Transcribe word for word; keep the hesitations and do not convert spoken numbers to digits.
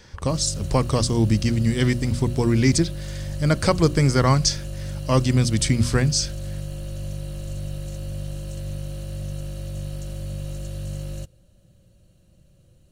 A podcast where we'll be giving you everything football related and a couple of things that aren't, arguments between friends.